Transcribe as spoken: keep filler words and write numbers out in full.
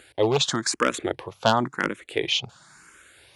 I wish to express my profound gratification